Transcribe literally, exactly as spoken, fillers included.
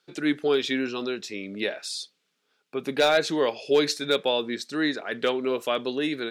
three-point shooters on their team, yes. But the guys who are hoisting up all these threes, I don't know if I believe in it.